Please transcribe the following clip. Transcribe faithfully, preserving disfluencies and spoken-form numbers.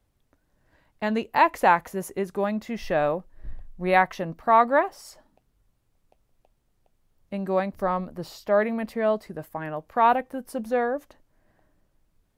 And the x-axis is going to show reaction progress in going from the starting material to the final product that's observed.